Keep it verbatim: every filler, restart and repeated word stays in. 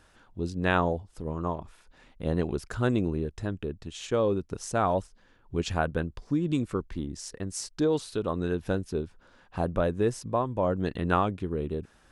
was now thrown off, and it was cunningly attempted to show that the South, which had been pleading for peace and still stood on the defensive, had by this bombardment inaugurated